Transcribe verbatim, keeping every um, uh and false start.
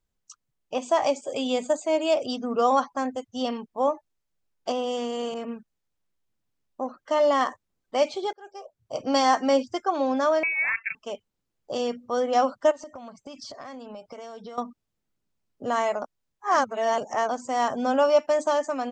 Esa, es, y esa serie, y duró bastante tiempo. Eh, Búscala. De hecho, yo creo que eh, me, da- me diste como una buena que eh, podría buscarse como Stitch Anime, creo yo, la verdad. Ah, pero, al- ah, o sea, no lo había pensado de esa manera.